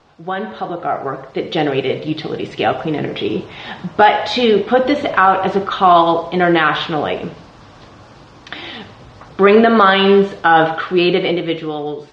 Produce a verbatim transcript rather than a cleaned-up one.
one public artwork that generated utility scale clean energy, but to put this out as a call internationally. Bring the minds of creative individuals